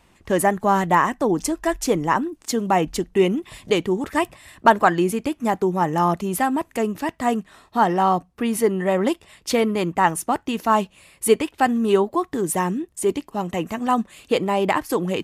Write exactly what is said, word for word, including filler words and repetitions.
Thời gian qua đã tổ chức các triển lãm, trưng bày trực tuyến để thu hút khách. Ban quản lý di tích nhà tù Hỏa Lò thì ra mắt kênh phát thanh Hỏa Lò Prison Relic trên nền tảng Spotify. Di tích Văn Miếu Quốc Tử Giám, di tích Hoàng Thành Thăng Long hiện nay đã áp dụng hệ